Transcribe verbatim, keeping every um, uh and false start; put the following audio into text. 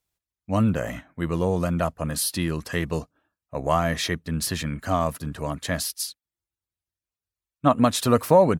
One day we will all end up on his steel table, a Y-shaped incision carved into our chests. Not much to look forward